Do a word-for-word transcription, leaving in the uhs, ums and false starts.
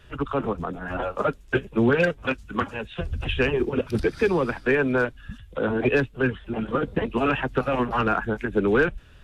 بالقانون معناها رد النواب رد معناها السنه التشريعيه الاولى احدثت كان واضح بيان رئاسه مجلس النواب واضح التضامن معنا احنا ثلاثه نواب